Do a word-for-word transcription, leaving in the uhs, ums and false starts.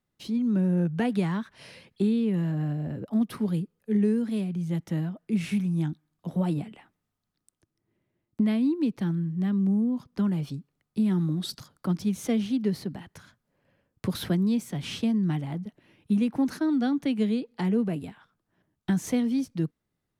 Film euh, bagarre et euh, entourer le réalisateur Julien Royal. Naïm est un amour dans la vie et un monstre quand il s'agit de se battre. Pour soigner sa chienne malade, il est contraint d'intégrer Allo Bagarre, un service de